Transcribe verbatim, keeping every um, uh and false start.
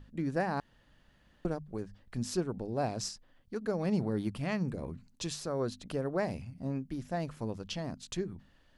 Do that, put up with considerable less, you'll go anywhere you can go, just so as to get away, and be thankful of the chance, too.